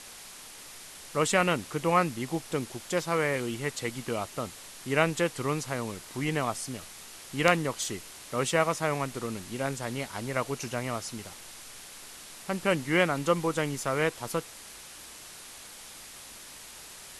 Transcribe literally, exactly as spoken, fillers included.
러시아는 그동안 미국 등 국제사회에 의해 제기되었던 이란제 드론 사용을 부인해왔으며 이란 역시 러시아가 사용한 드론은 이란산이 아니라고 주장해왔습니다. 한편 유엔 안전보장이사회 다섯